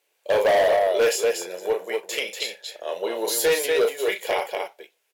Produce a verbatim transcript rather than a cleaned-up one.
of our lessons and what we teach. Um, we will send you a free copy